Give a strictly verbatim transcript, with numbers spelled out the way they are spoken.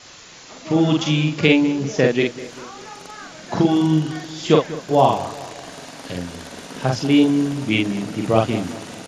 Fuji King Cedric, Khun Syok Wah, and Haslin bin Ibrahim.